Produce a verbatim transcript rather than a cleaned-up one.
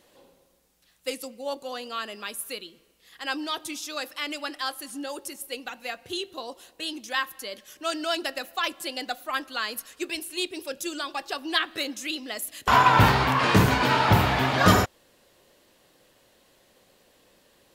There's a war going on in my city, and I'm not too sure if anyone else is noticing that there are people being drafted, not knowing that they're fighting in the front lines. You've been sleeping for too long, but you've not been dreamless.